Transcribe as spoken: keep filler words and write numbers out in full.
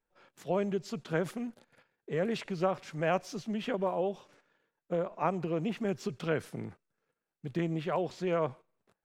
Freunde zu treffen. Ehrlich gesagt schmerzt es mich aber auch, äh, andere nicht mehr zu treffen, mit denen ich auch sehr